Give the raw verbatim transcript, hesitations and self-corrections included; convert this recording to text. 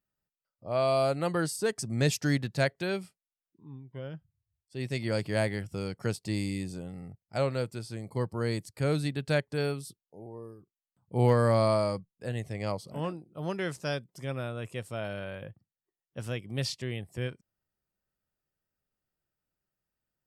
Uh, number six, mystery detective. Okay. So you think you're like your Agatha Christie's, and I don't know if this incorporates cozy detectives or or uh anything else. I, want, I wonder if that's gonna like if uh if like mystery and th-